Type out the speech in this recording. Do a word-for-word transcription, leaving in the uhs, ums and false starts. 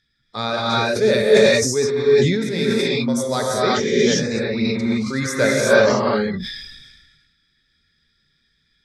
Uh, today, with using muscle activation technique, we increase that time